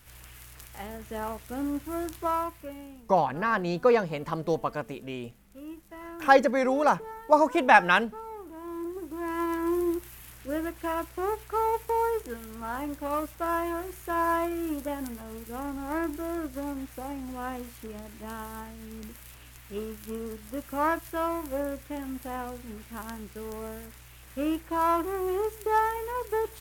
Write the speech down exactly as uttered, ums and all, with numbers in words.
ก่อนหน้านี้ก็ยังเห็นทำตัวปกติดีใครจะไปรู้ล่ะว่าเขาคิดแบบนั้นHe viewed the corpse over ten thousand times o'er. He called her his Dinah, but